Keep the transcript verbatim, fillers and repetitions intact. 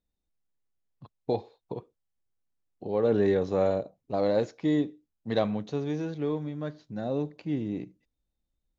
Oh, oh, órale, o sea, la verdad es que, mira, muchas veces luego me he imaginado que,